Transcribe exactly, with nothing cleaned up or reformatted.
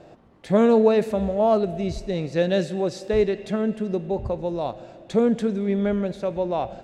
Turn away from all of these things. And as was stated, turn to the book of Allah. Turn to the remembrance of Allah.